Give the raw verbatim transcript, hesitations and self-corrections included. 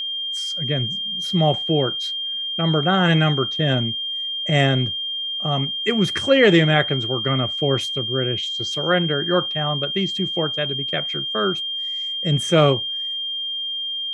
again, small forts, number nine and number ten. And um, it was clear the Americans were going to force the British to surrender at Yorktown, but these two forts had to be captured first. And so